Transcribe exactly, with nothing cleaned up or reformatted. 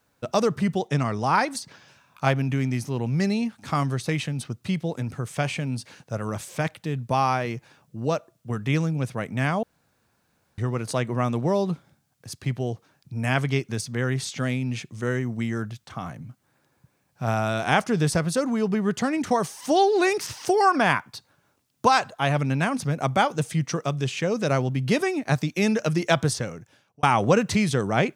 the other people in our lives. I've been doing these little mini conversations with people in professions that are affected by what we're dealing with right now. Hear what it's like around the world as people navigate this very strange, very weird time. Uh, after this episode, we will be returning to our full-length format. But I have an announcement about the future of the show that I will be giving at the end of the episode. Wow, what a teaser, right?